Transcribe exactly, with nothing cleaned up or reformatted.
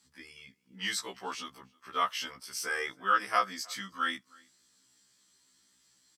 the musical portion of the production to say, we already have these two great